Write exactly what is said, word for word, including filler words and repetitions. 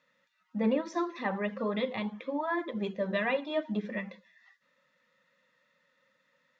The New South have recorded and toured with a variety of different